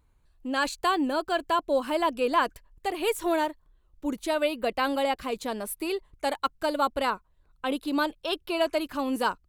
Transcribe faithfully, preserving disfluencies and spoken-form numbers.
नाश्ता न करता पोहायला गेलात तर हेच होणार. पुढच्या वेळी गटांगळ्या खायच्या नसतील तर अक्कल वापरा आणि किमान एक केळं तरी खाऊन जा.